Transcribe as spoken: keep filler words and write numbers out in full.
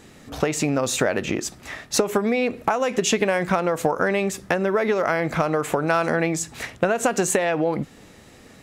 placing those strategies. So for me, I like the chicken iron condor for earnings and the regular iron condor for non-earnings. Now that's not to say I won't